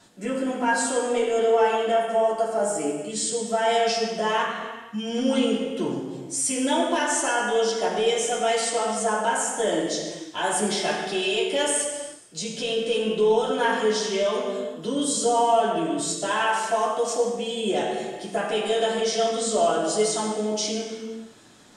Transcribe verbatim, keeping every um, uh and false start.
Viu que não passou, não melhorou ainda, volta a fazer. Isso vai ajudar muito. Se não passar a dor de cabeça, vai suavizar bastante as enxaquecas de quem tem dor na região dos olhos, tá? A fotofobia, que tá pegando a região dos olhos. Esse é um pontinho